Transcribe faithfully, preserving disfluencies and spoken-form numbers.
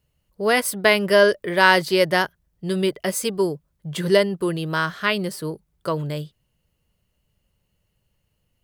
West Bengal ꯔꯥꯖ꯭ꯌꯗ ꯅꯨꯃꯤꯠ ꯑꯁꯤꯕꯨ ꯓꯨꯂꯟ ꯄꯨꯔꯅꯤꯃꯥ ꯍꯥꯏꯅꯁꯨ ꯀꯧꯅꯩ꯫